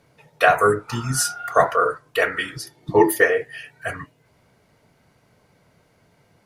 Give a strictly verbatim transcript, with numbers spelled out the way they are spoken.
Daverdisse proper, Gembes, Haut-Fays and